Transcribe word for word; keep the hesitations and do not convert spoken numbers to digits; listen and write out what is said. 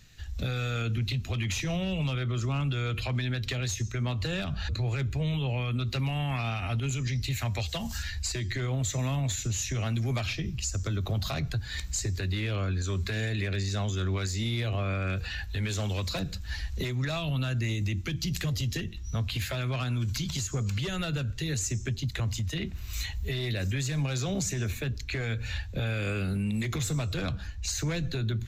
Euh, d'outils de production. On avait besoin de trois mille mètres carrés supplémentaires pour répondre notamment à, à deux objectifs importants. C'est qu'on s'en lance sur un nouveau marché qui s'appelle le contract, c'est-à-dire les hôtels, les résidences de loisirs, euh, les maisons de retraite, et où là on a des, des petites quantités. Donc il fallait avoir un outil qui soit bien adapté à ces petites quantités. Et la deuxième raison, c'est le fait que euh, les consommateurs souhaitent de